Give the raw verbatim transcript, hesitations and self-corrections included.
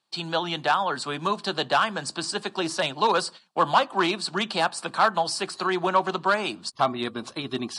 fifteen million dollars. We move to the Diamond, specifically Saint Louis, where Mike Reeves recaps the Cardinals' six three win over the Braves. Tommy Evans, eighth inning,